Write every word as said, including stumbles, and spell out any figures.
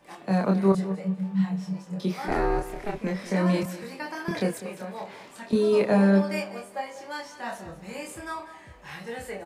odbyło takich sekretnych miejsc kreckich. I